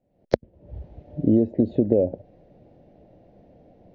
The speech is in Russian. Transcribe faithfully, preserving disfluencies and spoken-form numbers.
Если сюда.